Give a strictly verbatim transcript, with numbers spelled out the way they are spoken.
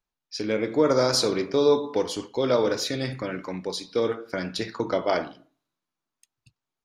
Se le recuerda sobre todo por sus colaboraciones con el compositor Francesco Cavalli.